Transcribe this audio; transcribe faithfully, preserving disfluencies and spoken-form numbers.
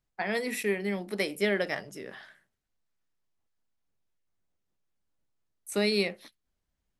反正就是那种不得劲儿的感觉。所以。